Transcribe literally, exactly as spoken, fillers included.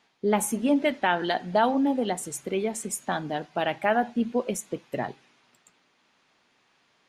La siguiente tabla da una de las estrellas estándar para cada tipo espectral.